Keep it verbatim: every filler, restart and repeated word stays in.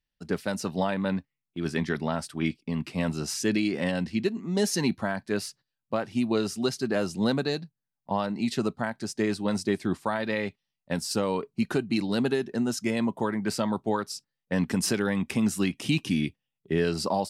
the defensive lineman. He was injured last week in Kansas City, and he didn't miss any practice, but he was listed as limited on each of the practice days, Wednesday through Friday. And so he could be limited in this game, according to some reports. And considering Kingsley Keke is also